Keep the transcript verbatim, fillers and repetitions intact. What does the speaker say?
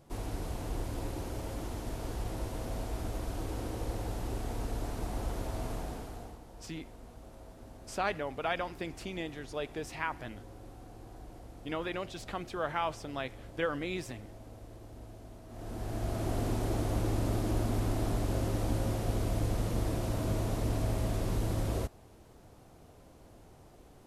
See, side note, but I don't think teenagers like this happen. You know, they don't just come through our house and like, they're amazing.